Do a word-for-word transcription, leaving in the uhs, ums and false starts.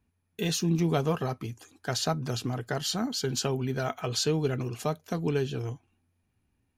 És un jugador ràpid, que sap desmarcar-se sense oblidar el seu gran olfacte golejador.